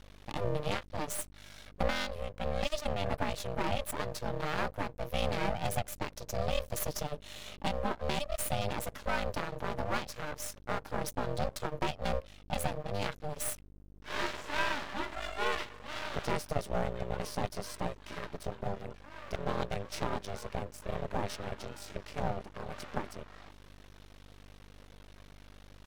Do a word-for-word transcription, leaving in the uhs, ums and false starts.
and Minneapolis. The man who had been leading the immigration raids until now, Greg Bovino, is expected to leave the city in what may be seen as a climb down by the White House. Our correspondent, Tom Bateman, is in Minneapolis. Protesters were in the Minnesota State Capitol building, demanding charges against the immigration agents who killed Alex Bratty.